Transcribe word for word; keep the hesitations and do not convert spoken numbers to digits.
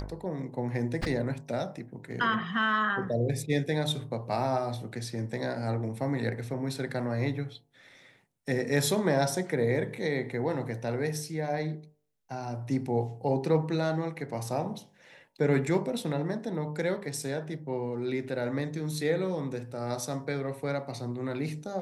con, con gente que ya no está, tipo que, que Ajá. tal vez sienten a sus papás o que sienten a algún familiar que fue muy cercano a ellos. Eh, eso me hace creer que, que, bueno, que tal vez sí hay ah, tipo otro plano al que pasamos, pero yo personalmente no creo que sea tipo literalmente un cielo donde está San Pedro afuera pasando una lista